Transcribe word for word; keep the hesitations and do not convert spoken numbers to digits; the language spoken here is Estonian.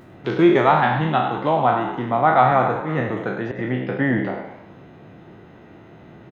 ja kõige vähem hinnatud loomaliik ilma väga heade põhjendusteta isegi mitte püüda.